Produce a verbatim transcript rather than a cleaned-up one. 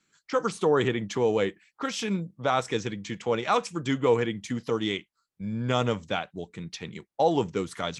Trevor Story hitting two oh eight, Christian Vasquez hitting two twenty, Alex Verdugo hitting two thirty-eight. None of that will continue. All of those guys